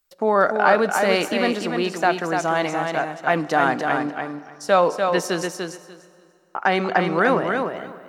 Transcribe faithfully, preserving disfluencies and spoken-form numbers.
For, For I would say, I would say even just even weeks, just after, weeks resigning, after resigning, I thought, I'm done. I'm done. I'm, I'm, so, so this is, this is, I'm, I'm, I'm ruined. ruined.